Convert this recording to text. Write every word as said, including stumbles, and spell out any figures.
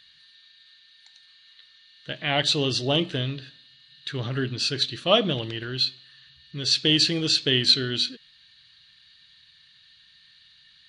The axle is lengthened to one hundred sixty-five millimeters, and the spacing of the spacers